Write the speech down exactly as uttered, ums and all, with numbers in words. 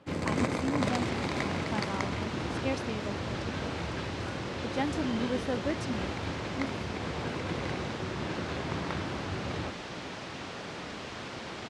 I have seen a gentleman, cried Arthur, scarcely able to articulate. The gentleman who was so good to me.